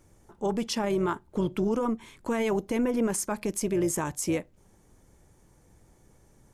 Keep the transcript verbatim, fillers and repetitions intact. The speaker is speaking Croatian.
običajima, kulturom koja je u temeljima svake civilizacije.